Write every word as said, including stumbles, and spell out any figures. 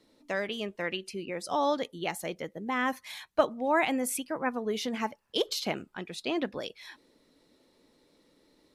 thirty and thirty-two years old. Yes, I did the math. But war and the Secret Revolution have aged him, understandably.